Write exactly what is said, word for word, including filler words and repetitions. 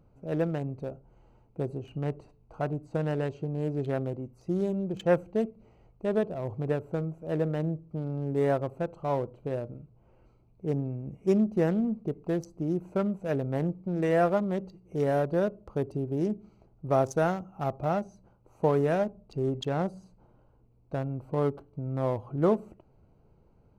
Elemente. Wer sich mit traditioneller chinesischer Medizin beschäftigt, der wird auch mit der Fünf-Elementen-Lehre vertraut werden. In Indien gibt es die Fünf-Elementen-Lehre mit Erde, Prithvi, Wasser, Apas, Feuer, Tejas, dann folgt noch Luft,